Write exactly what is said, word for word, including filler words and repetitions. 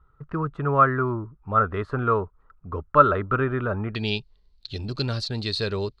శక్తి వచ్చిన వాళ్ళు మన దేశంలో గొప్ప లైబ్రరీలన్నిటినీ ఎందుకు నాశనం చేశారో